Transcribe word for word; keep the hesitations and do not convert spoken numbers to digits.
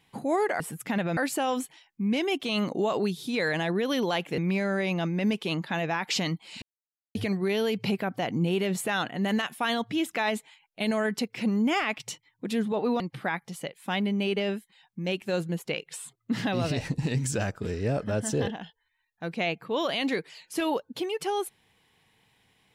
toward us. It's kind of ourselves mimicking what we hear. And I really like the mirroring, a mimicking kind of action. You can really pick up that native sound. And then that final piece, guys, in order to connect, which is what we want to practice it. Find a native, make those mistakes. I love it. Exactly. Yeah, that's it. Okay, cool. Andrew, so can you tell us